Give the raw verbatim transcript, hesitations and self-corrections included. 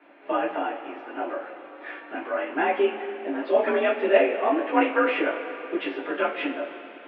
five five is the number. I'm Brian Mackey, and that's all coming up today on The twenty-first Show, which is a production of